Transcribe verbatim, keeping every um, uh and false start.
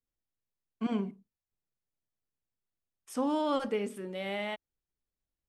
うん。そうですね。